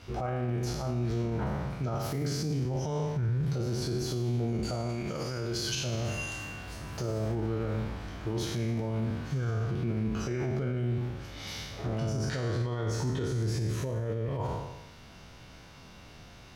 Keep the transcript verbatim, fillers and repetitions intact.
Weil jetzt an so nach Pfingsten die Woche, mhm. das ist jetzt so momentan realistischer, da wo wir loslegen wollen, ja. mit einem Pre-Opening. Das ist, glaube ich, immer ganz gut, das ein bisschen vorher dann auch